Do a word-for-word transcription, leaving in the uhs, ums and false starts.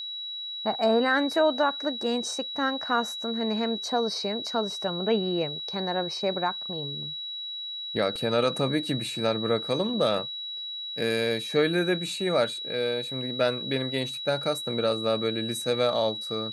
Ya, eğlence odaklı gençlikten kastın hani hem çalışayım, çalıştığımı da yiyeyim. Kenara bir şey bırakmayayım mı? Ya kenara tabii ki bir şeyler bırakalım da e, şöyle de bir şey var. E, şimdi ben benim gençlikten kastım biraz daha böyle lise ve altı